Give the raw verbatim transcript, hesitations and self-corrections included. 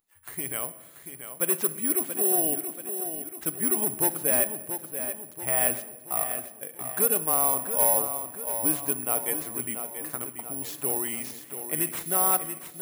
You know, you know, but it's a beautiful, but it's, a beautiful, but it's, a beautiful it's a beautiful book that book that has uh, a good amount of wisdom nuggets, really kind of cool stories, and it's not.